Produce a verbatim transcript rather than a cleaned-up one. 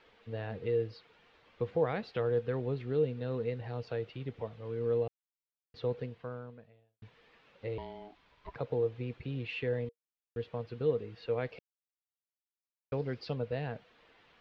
that is, before I started, there was really no in-house I T department. We were a consulting firm and a couple of V Ps sharing responsibilities. So I shouldered some of that,